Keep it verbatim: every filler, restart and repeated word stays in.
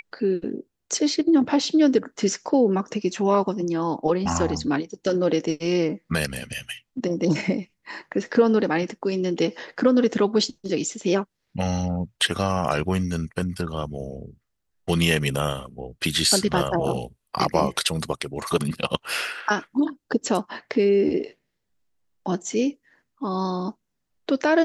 그 칠십 년, 팔십 년대 디스코 음악 되게 좋아하거든요. 어린 시절에 아, 좀 많이 듣던 노래들. 네네네네. 네네. 그래서 그런 노래 많이 듣고 있는데 그런 노래 들어보신 적 있으세요? 어, 제가 알고 있는 밴드가 뭐, 보니엠이나 뭐, 아, 네, 비지스나 맞아요. 뭐, 아바 네네. 그 정도밖에 모르거든요. 아, 어? 그쵸. 그, 뭐지? 어, 또 다른